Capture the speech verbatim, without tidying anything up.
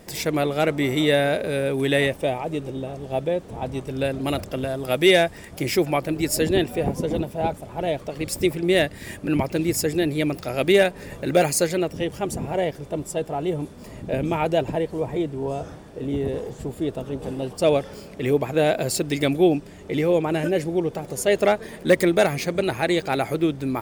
الشمال الغربي هي ولاية فيها عديد الغابات، عديد المناطق الغابية. كي نشوف معتمدية سجنان فيها سجنة فيها أكثر حرائق، تقريبا ستين بالمئة من معتمدية سجنان هي منطقة غابية. البارح سجلنا تقريبا خمسة حرائق اللي تم السيطرة عليهم، ما عدا الحريق الوحيد هو اللي تشوف فيه تقريبا نتصور اللي هو بحذا سد القمقوم اللي هو معناها نجم نقولوا تحت السيطرة. لكن البارح شبنا حريق على حدود